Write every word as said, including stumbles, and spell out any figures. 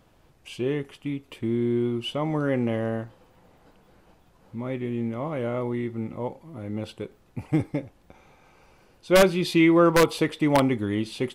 sixty-two, somewhere in there. Might even, oh yeah, we even, oh, I missed it. So as you see, we're about sixty-one degrees,